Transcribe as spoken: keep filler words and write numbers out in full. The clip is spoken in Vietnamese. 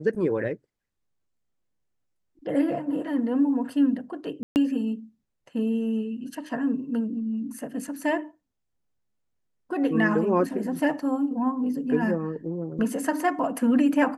rất nhiều ở đấy. Đấy em nghĩ là nếu mà một khi mình đã quyết định đi thì thì chắc chắn là mình sẽ phải sắp xếp. Quyết định Ừ, nào đúng thì rồi, cũng sẽ phải sắp xếp thôi, đúng không? Ví dụ như đúng là rồi, đúng rồi. mình sẽ sắp xếp mọi thứ đi theo